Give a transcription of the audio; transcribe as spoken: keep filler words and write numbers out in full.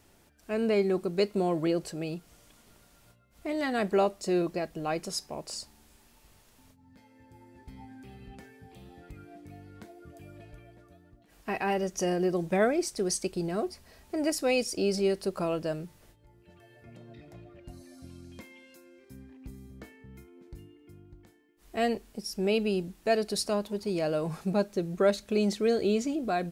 and they look a bit more real to me. And then I blot to get lighter spots. I added uh, little berries to a sticky note, and this way it's easier to color them. And it's maybe better to start with the yellow, but the brush cleans real easy by